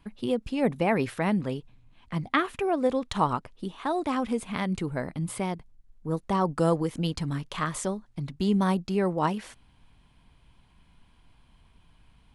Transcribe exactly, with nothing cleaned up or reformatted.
he appeared very friendly, and after a little talk he held out his hand to her and said, "Wilt thou go with me to my castle and be my dear wife?"